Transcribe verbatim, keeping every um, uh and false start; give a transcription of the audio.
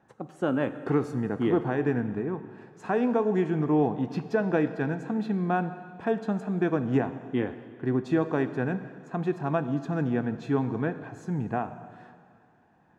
삽산액. 그렇습니다. 그걸 예. 봐야 되는데요. 사 인 가구 기준으로 이 직장 가입자는 삼십만 팔천삼백 원 이하, 예. 그리고 지역 가입자는 삼십사만 이천 원 이하면 지원금을 받습니다.